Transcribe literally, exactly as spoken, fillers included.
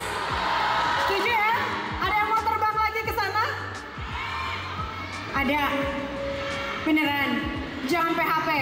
Setuju ya? Ada yang mau terbang lagi ke sana? Ada. Beneran. Jangan P H P.